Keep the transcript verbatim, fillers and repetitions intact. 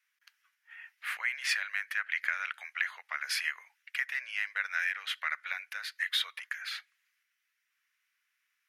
Fue inicialmente aplicada al complejo palaciego, que tenía invernaderos para plantas exóticas.